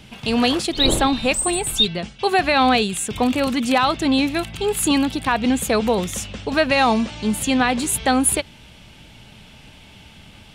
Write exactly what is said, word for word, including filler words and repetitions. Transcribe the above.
em uma instituição reconhecida. O V V O é isso, conteúdo de alto nível, ensino que cabe no seu bolso. O V V O, ensino à distância